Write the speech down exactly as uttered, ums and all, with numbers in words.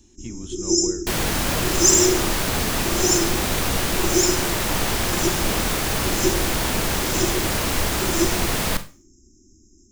He was nowhere.